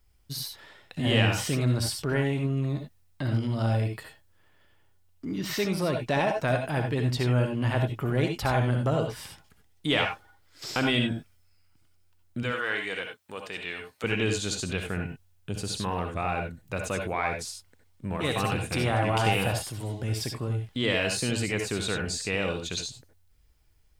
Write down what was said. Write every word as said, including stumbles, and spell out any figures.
and yeah. Sing in the Spring and like things like that that I've been to and had a great time at both. Yeah. I mean, they're very good at what they do, but it is just a different, it's a smaller vibe. That's like why it's more yeah, fun. It's like a D I Y festival, basically. Yeah, as soon as it gets to a certain scale, it's just,